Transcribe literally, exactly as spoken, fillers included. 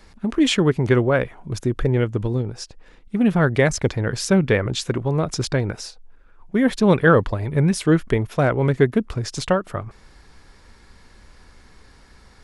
I'm pretty sure we can get away, was the opinion of the balloonist, even if our gas container is so damaged that it will not sustain us. We are still an aeroplane, and this roof being flat will make a good place to start from.